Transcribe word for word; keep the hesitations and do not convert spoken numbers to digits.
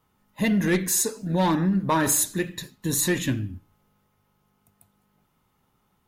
Hendricks won by split decision.